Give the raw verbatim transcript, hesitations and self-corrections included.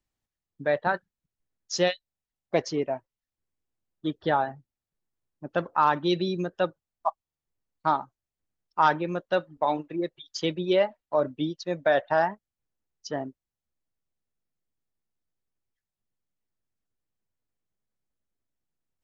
बैठा चैन कचेरा, ये क्या है? मतलब आगे भी मतलब, हाँ, आगे मतलब बाउंड्री है, पीछे भी है, और बीच में बैठा है चैन।